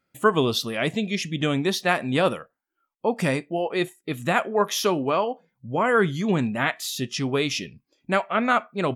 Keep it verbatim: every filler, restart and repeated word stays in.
frivolously. I think you should be doing this, that, and the other. Okay, well, if if that works so well, why are you in that situation? Now, I'm not, you know,